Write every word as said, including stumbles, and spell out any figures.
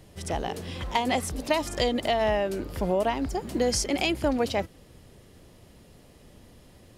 vertellen. En het betreft een uh, verhoorruimte. Dus in één film word jij